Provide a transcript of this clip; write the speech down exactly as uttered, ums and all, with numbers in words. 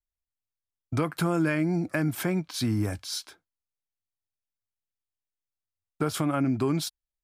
Doktor Lang empfängt Sie jetzt. Das von einem Dunst